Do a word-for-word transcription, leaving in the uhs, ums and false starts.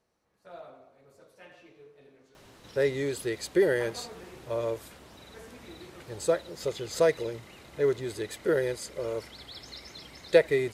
They use the experience of, in such as cycling, they would use the experience of decades